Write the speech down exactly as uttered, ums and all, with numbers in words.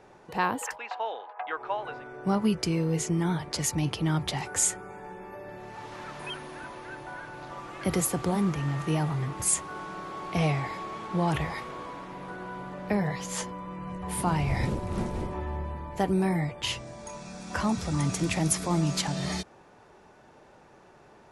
Past. Please hold. Your call is... What we do is not just making objects. It is the blending of the elements. Air, water, earth, fire, that merge, complement and transform each other.